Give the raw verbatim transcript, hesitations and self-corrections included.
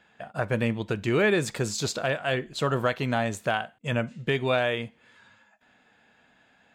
I've been able to do it is because just I, I sort of recognize that in a big way,